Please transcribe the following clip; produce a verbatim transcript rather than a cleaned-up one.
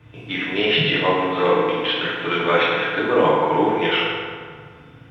I w mieście ogród zoologiczny, który właśnie w tym roku również